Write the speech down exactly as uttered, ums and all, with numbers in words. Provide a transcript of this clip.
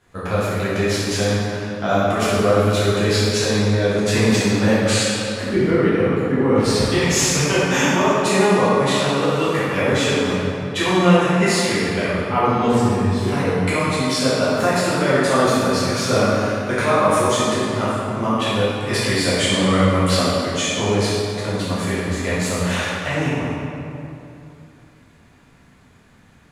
are perfectly distancing. Uh, Bristol Rovers are distancing. Uh, the teams in the mix. Could be buried though, could be worse. Yes. Well, do you know what? We should have a little look at Bury, shouldn't we? Do you want to know the history of Bury? I would love to know the history of Bury. Thank God you said that. Thanks to the Bury Times for this, because um, the club unfortunately didn't have much of a history section on their own website, which always turns my feelings against them. Anyway.